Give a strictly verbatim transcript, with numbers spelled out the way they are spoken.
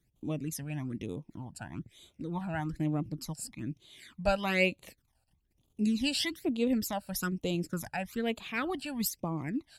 what at least Serena would do all the time. Walk around looking at Rumpelstiltskin skin. But, like, he should forgive himself for some things, because I feel like, how would you respond